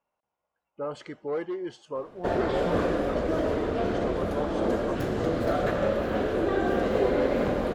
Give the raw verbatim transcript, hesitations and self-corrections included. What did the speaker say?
Das Gebäude ist zwar unbewohnt, ist aber trotzdem